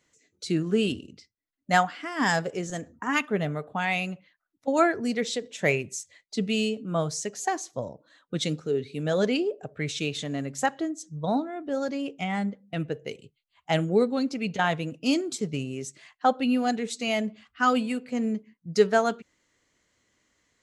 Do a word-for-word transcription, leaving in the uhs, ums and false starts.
to lead. Now, HAVE is an acronym requiring four leadership traits to be most successful, which include humility, appreciation and acceptance, vulnerability, and empathy. And we're going to be diving into these, helping you understand how you can develop